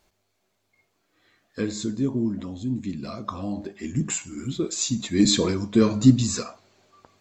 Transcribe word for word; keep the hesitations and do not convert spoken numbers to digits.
Elle se déroule dans une villa grande et luxueuse située sur les hauteurs d'Ibiza.